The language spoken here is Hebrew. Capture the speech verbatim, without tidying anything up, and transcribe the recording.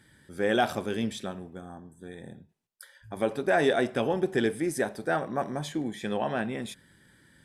ואלה החברים שלנו גם, ו... אבל אתה יודע, היתרון בטלוויזיה, אתה יודע, משהו שנורא מעניין,